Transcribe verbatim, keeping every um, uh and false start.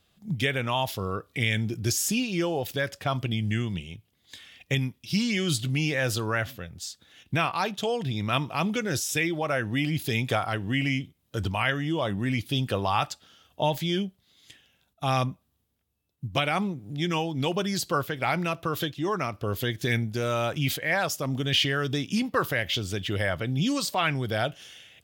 get an offer, and the C E O of that company knew me, and he used me as a reference. Now, I told him, I'm I'm going to say what I really think. I, I really admire you. I really think a lot of you. Um, but I'm, you know, nobody's perfect. I'm not perfect. You're not perfect. And uh, if asked, I'm going to share the imperfections that you have. And he was fine with that.